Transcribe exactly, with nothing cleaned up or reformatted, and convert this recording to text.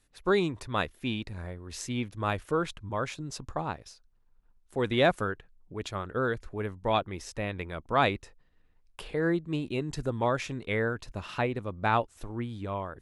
Springing to my feet, I received my first Martian surprise. For the effort, which on Earth would have brought me standing upright, carried me into the Martian air to the height of about three yards.